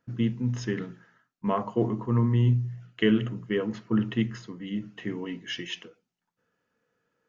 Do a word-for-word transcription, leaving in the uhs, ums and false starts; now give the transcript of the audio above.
Gebieten zählen Makroökonomie, Geld- und Währungspolitik sowie Theoriegeschichte.